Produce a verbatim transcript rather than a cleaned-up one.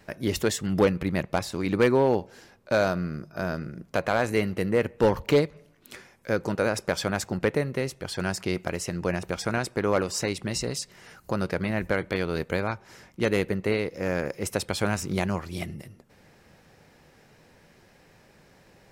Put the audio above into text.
Y esto es un buen primer paso. Y luego um, um, tratarás de entender por qué uh, contratas personas competentes, personas que parecen buenas personas, pero a los seis meses, cuando termina el per- periodo de prueba, ya de repente uh, estas personas ya no rinden.